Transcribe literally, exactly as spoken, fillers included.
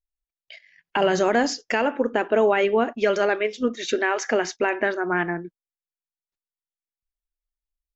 Aleshores cal aportar prou aigua i els elements nutricionals que les plantes demanen.